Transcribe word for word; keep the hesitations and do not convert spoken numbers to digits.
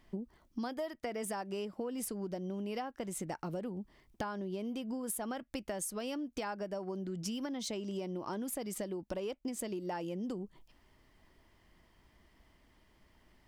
mother ತೆರೇಸಾಗೆ ಹೋಲಿಸುವುದನ್ನು ನಿರಾಕರಿಸಿದ ಅವರು, ತಾನು ಎಂದಿಗೂ ಸಮರ್ಪಿತ ಸ್ವಯಂ ತ್ಯಾಗದ ಒಂದು ಜೀವನ ಶೈಲಿಯನ್ನು ಅನುಸರಿಸಲು ಪ್ರಯತ್ನಿಸಲಿಲ್ಲ ಎಂದು